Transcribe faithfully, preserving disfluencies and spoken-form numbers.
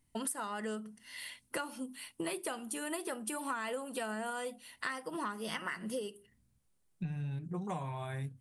Không sờ được. Công lấy chồng chưa, lấy chồng chưa hoài luôn, trời ơi ai cũng hỏi thì ám ảnh thiệt. Ừ, đúng rồi.